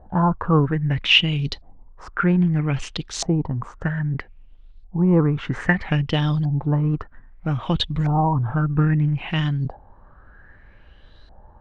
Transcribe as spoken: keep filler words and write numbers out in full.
alcove in that shade, screening a rustic seat and stand. Weary, she sat her down and laid the hot brow on her burning hand.